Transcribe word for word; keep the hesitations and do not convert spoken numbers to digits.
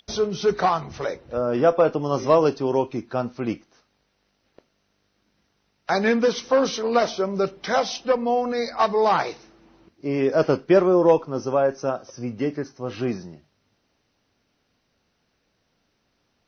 Я поэтому назвал эти уроки «Конфликт». And in this first lesson, the testimony of life. И этот первый урок называется «Свидетельство жизни».